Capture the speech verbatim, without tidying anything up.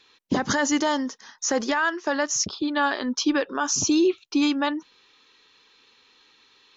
Herr Präsident! Seit Jahren verletzt China in Tibet massiv die Menschen.